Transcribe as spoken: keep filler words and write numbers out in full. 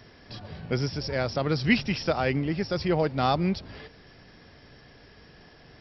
Das ist das Erste. Aber das Wichtigste eigentlich ist, dass hier heute Abend